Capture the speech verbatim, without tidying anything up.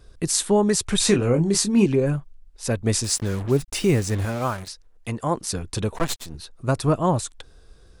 "It's for Miss Priscilla and Miss Amelia," said Missus Snow with tears in her eyes, in answer to the questions that were asked.